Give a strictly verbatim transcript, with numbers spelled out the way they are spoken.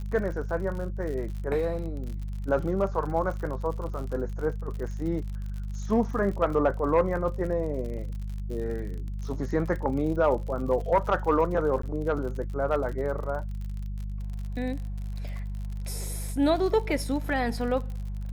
que necesariamente creen las mismas hormonas que nosotros ante el estrés, pero que sí sufren cuando la colonia no tiene eh, suficiente comida o cuando otra colonia de hormigas les declara la guerra. Mm. No dudo que sufran, solo